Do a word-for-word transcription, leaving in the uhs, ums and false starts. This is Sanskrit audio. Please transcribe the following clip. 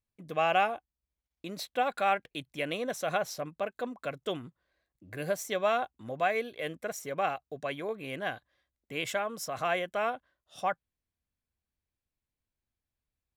द्वारा इन्स्टाकार्ट् इत्यनेन सह सम्पर्कं कर्तुं गृहस्य वा मोबैल् यन्त्रस्य वा उपयोगेन तेषां सहायता हाट्